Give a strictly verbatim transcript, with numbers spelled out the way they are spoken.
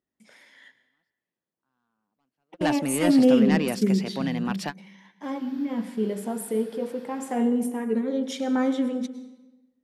Las medidas extraordinarias que se ponen en marcha. Aí, minha filha, só sei que eu fui caçar no Instagram e tinha mais de vinte